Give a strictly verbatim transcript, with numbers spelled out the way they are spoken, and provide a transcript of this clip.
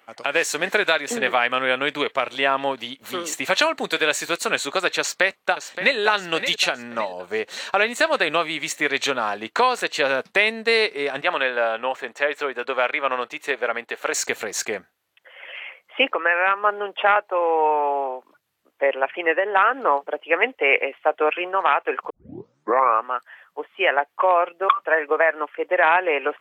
Adesso, mentre Dario se ne va, Emanuela, noi due parliamo di visti. Facciamo il punto della situazione su cosa ci aspetta, aspetta nell'anno diciannove. Allora, iniziamo dai nuovi visti regionali. Cosa ci attende? E andiamo nel Northern Territory, da dove arrivano notizie veramente fresche fresche. Sì, come avevamo annunciato per la fine dell'anno, praticamente è stato rinnovato il programma, ossia l'accordo tra il governo federale e lo